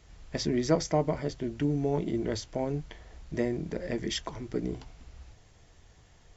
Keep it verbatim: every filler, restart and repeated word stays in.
as a result Starbucks has to do more in response than the average company